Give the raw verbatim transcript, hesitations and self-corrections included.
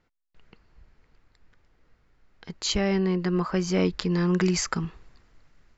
отчаянные домохозяйки на английском